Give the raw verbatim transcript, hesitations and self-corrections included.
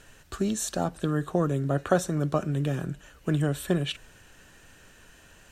Please stop the recording by pressing the button again when you have finished.